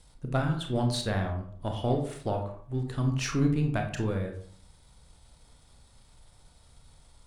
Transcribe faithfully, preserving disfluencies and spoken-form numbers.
The birds once down, a whole flock will come trooping back to earth.